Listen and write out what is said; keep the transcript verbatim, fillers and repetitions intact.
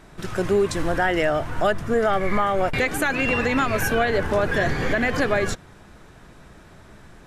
Kad uđemo dalje, otplivamo malo. Tek sad vidimo da imamo svoje ljepote, da ne treba ići.